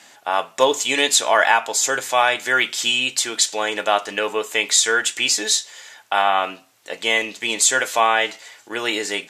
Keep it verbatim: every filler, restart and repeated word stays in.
Uh, both units are Apple certified, very key to explain about the NovoThink Surge pieces. Um, again, being certified really is a